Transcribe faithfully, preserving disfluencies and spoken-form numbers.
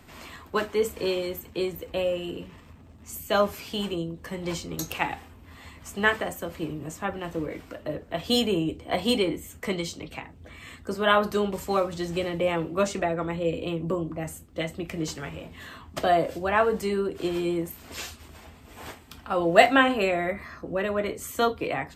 What this is, is a self-heating conditioning cap. It's not that self-heating, that's probably not the word, but a, a heated, a heated conditioner cap. Because what I was doing before was just getting a damn grocery bag on my head and boom, that's that's me conditioning my hair. But what I would do is I will wet my hair, wet it, wet it, soak it actually.